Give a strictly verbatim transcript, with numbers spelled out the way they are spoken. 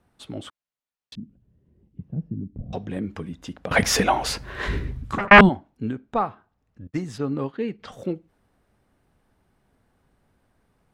Et ça, c'est le problème politique par excellence. Comment ne pas déshonorer, tromper